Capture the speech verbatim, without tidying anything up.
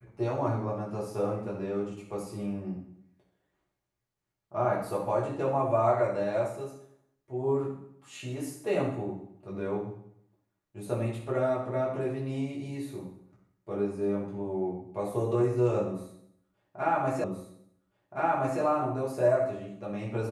ter uma regulamentação, entendeu? De tipo assim, ah, tu só pode ter uma vaga dessas por X tempo, entendeu? Justamente para para prevenir isso. Por exemplo, passou dois anos. Ah, mas sei, ah, mas sei lá, não deu certo. A gente também